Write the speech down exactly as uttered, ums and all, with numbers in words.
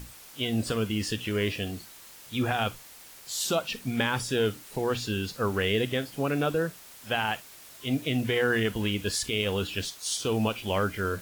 in some of these situations, you have such massive forces arrayed against one another that in, invariably the scale is just so much larger